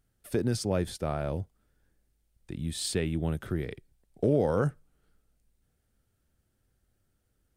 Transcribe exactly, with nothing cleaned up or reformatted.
fitness lifestyle that you say you want to create? Or